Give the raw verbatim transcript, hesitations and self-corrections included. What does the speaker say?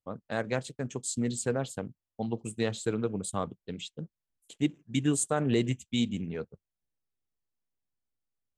Eğer gerçekten çok sinir hissedersem on dokuzlu yaşlarımda bunu sabitlemiştim. Gidip Beatles'tan Let It Be dinliyordum.